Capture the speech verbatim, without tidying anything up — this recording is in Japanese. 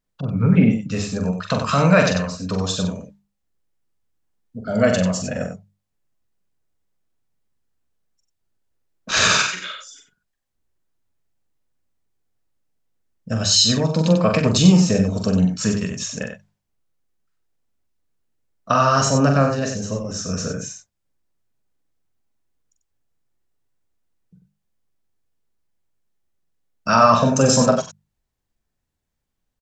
多分無理ですね。僕多分考えちゃいますね。どうしても。考えちゃいますね。やっぱ仕事とか結構人生のことについてですね。ああ、そんな感じですね。そうです、そうです、そうです。ああ、本当にそんな